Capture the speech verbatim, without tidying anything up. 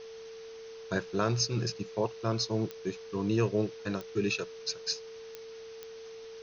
Bei Pflanzen ist die Fortpflanzung durch Klonierung ein natürlicher Prozess.